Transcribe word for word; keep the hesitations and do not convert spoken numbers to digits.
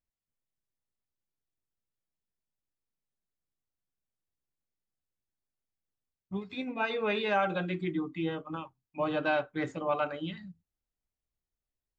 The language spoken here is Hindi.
रूटीन भाई वही है, आठ घंटे की ड्यूटी है अपना। बहुत ज्यादा प्रेशर वाला नहीं है।